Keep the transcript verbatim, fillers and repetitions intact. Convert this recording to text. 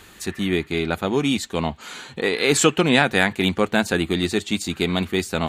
iniziative che la favoriscono, eh, e sottolineate anche l'importanza di quegli esercizi che manifestano